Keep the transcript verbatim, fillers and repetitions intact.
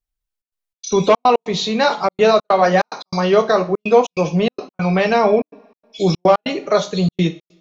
Tothom a l'oficina havia de treballar amb allò que el Windows dos mil anomena un usuari restringit.